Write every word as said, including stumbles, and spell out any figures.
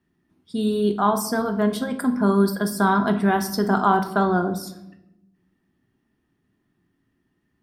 He also eventually composed a song addressed to the Oddfellows.